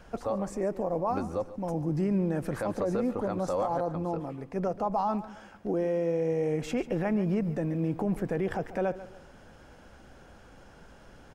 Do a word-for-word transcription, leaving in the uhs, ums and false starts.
خماسيات ورا بعض بالزبط. موجودين في الفتره دي كنا استعرضناهم قبل كده طبعا، وشيء غني جدا ان يكون في تاريخك ثلاث